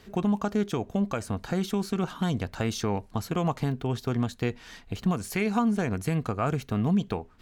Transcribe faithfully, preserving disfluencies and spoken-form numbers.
子ども家庭庁、今回その対象する範囲や対象、まあ、それをまあ検討しておりまして、ひとまず性犯罪の前科がある人のみと